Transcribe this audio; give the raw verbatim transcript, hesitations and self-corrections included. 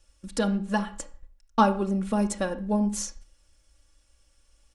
have done that, I will invite her at once.